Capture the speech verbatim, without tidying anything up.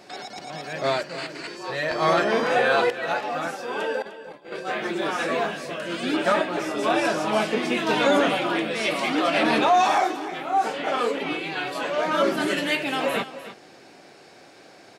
Alright. Yeah, alright. Yeah. Arms under the neck and I'm